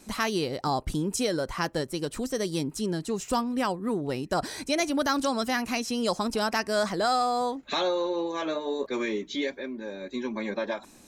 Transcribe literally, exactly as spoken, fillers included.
他也呃凭借了他的这个出色的演技呢，就双料入围的。今天在节目当中，我们非常开心有黄九耀大哥 ，Hello，Hello，Hello， 各位 T F M 的听众朋友，大家好。